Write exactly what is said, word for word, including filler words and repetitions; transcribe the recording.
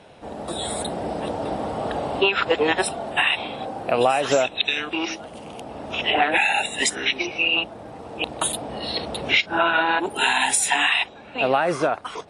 Eliza. Eliza.